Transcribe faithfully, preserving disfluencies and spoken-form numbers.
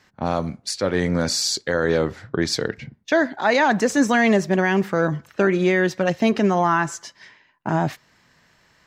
um, studying this area of research? Sure. Uh, yeah, distance learning has been around for thirty years, but I think in the last uh,